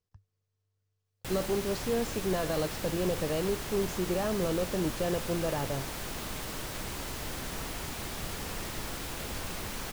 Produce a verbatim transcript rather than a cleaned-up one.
La puntuació assignada a l'expedient acadèmic coincidirà amb la nota mitjana ponderada.